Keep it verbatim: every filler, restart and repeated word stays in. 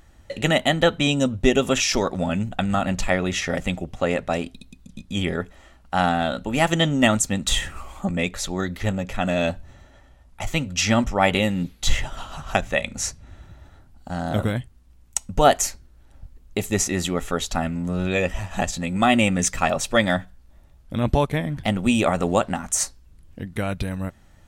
Going to end up being a bit of a short one. I'm not entirely sure. I think we'll play it by ear. Uh, but we have an announcement to make, so we're going to kind of, I think, jump right into things. Uh, okay. But if this is your first time listening, my name is Kyle Springer. And I'm Paul Kang. And we are the Whatnots. You're goddamn right.